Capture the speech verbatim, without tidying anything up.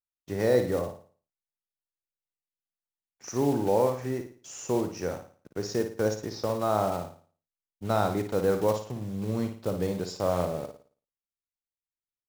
de reggae, ó. True Love Soldier. Depois você presta atenção na, na letra dela. Eu gosto muito também dessa,